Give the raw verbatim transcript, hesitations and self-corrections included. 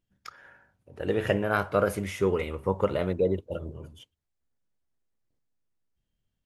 ده اللي بيخليني انا هضطر اسيب الشغل، يعني بفكر الايام الجايه دي بصراحة.